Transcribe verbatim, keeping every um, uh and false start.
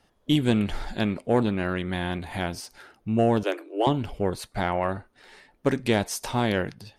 Even an ordinary man has more than one horsepower, but it gets tired.